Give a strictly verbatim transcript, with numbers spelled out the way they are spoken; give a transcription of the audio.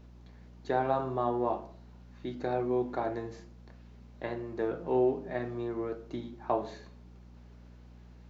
Jalan Mawar Figaro Gardens and The Old Admiralty House